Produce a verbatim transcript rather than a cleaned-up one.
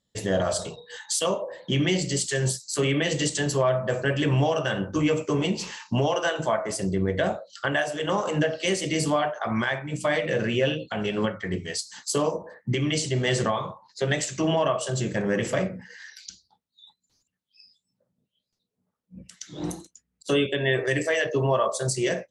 they are asking. So image distance, so image distance was definitely more than two F two means more than forty centimeter. And as we know, in that case, it is what a magnified, real and inverted image. So diminished image wrong. So next two more options you can verify. So you can verify the two more options here.